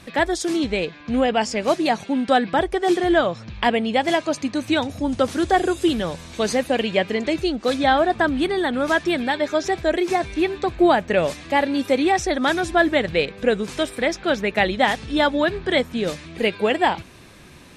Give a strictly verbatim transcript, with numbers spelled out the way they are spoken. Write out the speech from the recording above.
Mercados Unide, Nueva Segovia junto al Parque del Reloj, Avenida de la Constitución junto Frutas Rufino, José Zorrilla treinta y cinco y ahora también en la nueva tienda de José Zorrilla ciento cuatro. Carnicerías Hermanos Valverde, productos frescos de calidad y a buen precio. Recuerda,